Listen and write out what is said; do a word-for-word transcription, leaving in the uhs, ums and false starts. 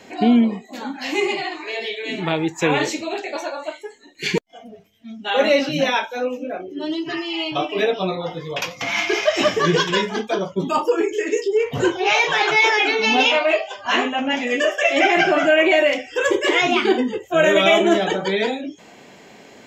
बावीस चौवीस म्हणून तुम्ही